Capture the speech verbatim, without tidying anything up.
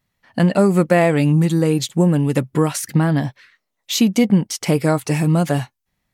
an overbearing middle-aged woman with a brusque manner. She didn't take after her mother.